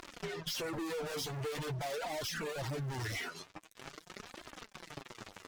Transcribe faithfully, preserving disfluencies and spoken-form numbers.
Serbia was invaded by Austria-Hungary.